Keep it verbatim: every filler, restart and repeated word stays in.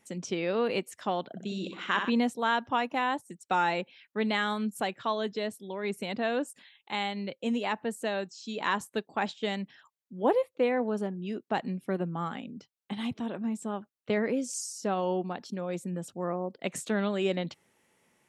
listen to. It's called the Happiness Lab podcast. It's by renowned psychologist Laurie Santos. And in the episode, she asked the question, what if there was a mute button for the mind? And I thought to myself, there is so much noise in this world, externally and internally.